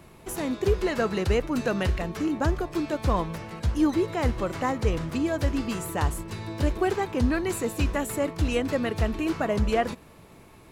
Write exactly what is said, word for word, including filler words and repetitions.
En doble u doble u doble u punto mercantil banco punto com y ubica el portal de envío de divisas. Recuerda que no necesitas ser cliente mercantil para enviar